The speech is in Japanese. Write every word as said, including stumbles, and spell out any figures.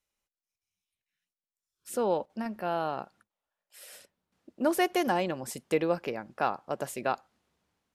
そう、なんか、載せてないのも知ってるわけやんか、私が。